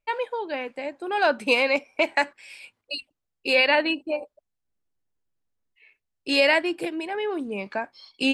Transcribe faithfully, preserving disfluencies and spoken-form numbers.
mira mi juguete, tú no lo tienes. Y, y era de que, y era de que, mira mi muñeca.